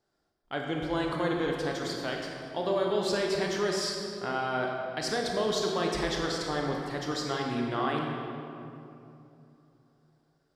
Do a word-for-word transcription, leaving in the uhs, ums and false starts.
I've been playing quite a bit of Tetris Effect, although I will say Tetris, uh, I spent most of my Tetris time with Tetris ninety-nine.